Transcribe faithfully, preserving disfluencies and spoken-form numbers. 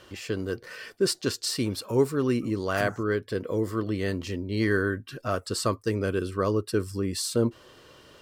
that this just seems overly elaborate and overly engineered uh, to something that is relatively simple.